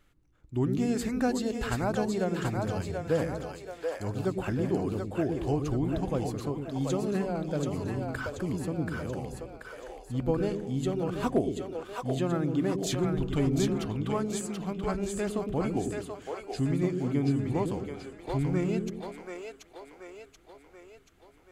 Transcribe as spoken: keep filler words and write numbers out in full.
논계의 생가지의 단아정이라는 단아정이 있는데 여기가 관리도 어렵고 더 좋은 터가 있어서 이전을 해야 한다는 요청이 가끔 있었는데요. 이번에 이전을 하고 이전하는 김에 지금 붙어있는 전두환 승환판을 떼서 버리고 주민의 의견을 물어서 국내에